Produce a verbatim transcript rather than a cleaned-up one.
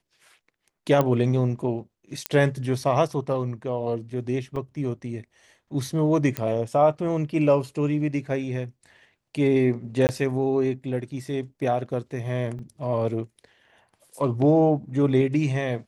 क्या बोलेंगे उनको, स्ट्रेंथ, जो साहस होता है उनका और जो देशभक्ति होती है, उसमें वो दिखाया है। साथ में उनकी लव स्टोरी भी दिखाई है कि जैसे वो एक लड़की से प्यार करते हैं, और और वो जो लेडी हैं